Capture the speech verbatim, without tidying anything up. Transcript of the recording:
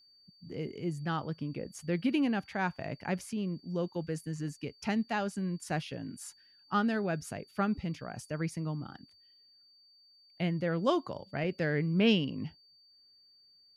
is not looking good. So they're getting enough traffic. I've seen local businesses get ten thousand sessions on their website from Pinterest every single month. And they're local, right? They're in Maine.